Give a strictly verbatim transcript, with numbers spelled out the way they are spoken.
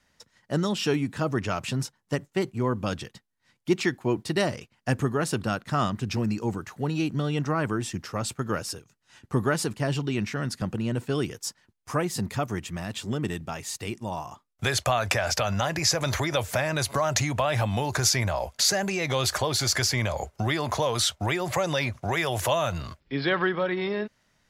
and they'll show you coverage options that fit your budget. Get your quote today at Progressive dot com to join the over twenty-eight million drivers who trust Progressive. Progressive Casualty Insurance Company and Affiliates. Price and coverage match limited by state law. This podcast on ninety-seven point three The Fan is brought to you by Jamul Casino, San Diego's closest casino. Real close, real friendly, real fun. Is everybody in?